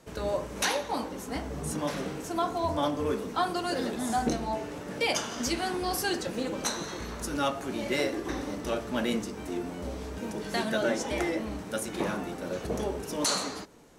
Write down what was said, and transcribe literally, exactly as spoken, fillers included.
と iPhone ですね。スマホ。スマホ。アンドロイド。アンドロイドでも何でも。で自分の数値を見ることができる。普通のアプリでトラックマンレンジっていうものを取っていただいて、打席選んでいただくとその打席